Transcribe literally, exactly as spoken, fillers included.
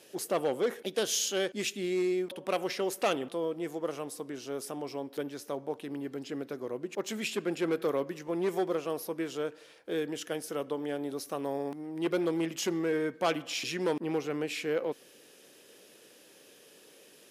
ustawowych i też jeśli to prawo się ostanie, to nie wyobrażam sobie, że samorząd będzie stał bokiem i nie będziemy tego robić. Oczywiście będziemy to robić, bo nie wyobrażam sobie, że mieszkańcy Radomia nie dostaną, nie będą mieli czym palić zimą. Nie możemy się od